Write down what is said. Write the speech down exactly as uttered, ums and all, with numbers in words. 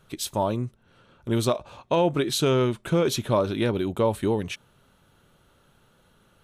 it's fine. And he was like, oh, but it's a courtesy car. I was like, yeah, but it will go off your insurance.